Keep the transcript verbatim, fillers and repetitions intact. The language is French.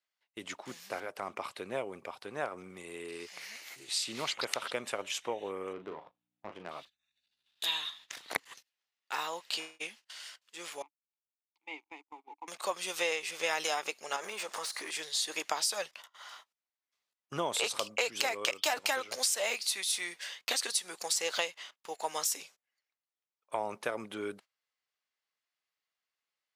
Et du coup, tu as, un partenaire ou une partenaire, mais sinon, je préfère quand même faire du sport euh, dehors, en général. Ah, ah, ok, je vois. Mais, mais bon, bon, comme, comme je vais, je vais aller avec mon ami, je pense que je ne serai pas seul. Non, ce Et, sera et plus, quel, euh, quel, plus quel, quel avantageux. conseil tu, tu, qu'est-ce que tu me conseillerais pour commencer? En termes de